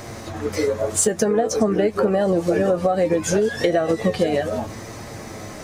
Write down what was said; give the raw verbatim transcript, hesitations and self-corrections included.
Cet homme-là tremblait qu'Omer ne voulût revoir Élodie et la reconquérir.